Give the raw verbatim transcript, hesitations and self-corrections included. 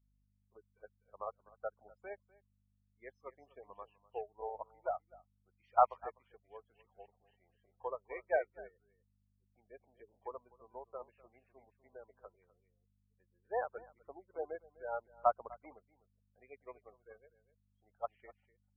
אמרת קצת כמו סקס, יש סרטים שהם ממש פורנו אכילה, בתשעה וחצי שבועות של שחרור חושים, כל הרגע הזה, עם בעצם עם כל המזונות המשונים שהוא מוציא מהמקרר, וזה, אבל לפעמים זה באמת המשחק המקדים הזה. אני ראיתי לא מזמן סרט, שנקרא שש,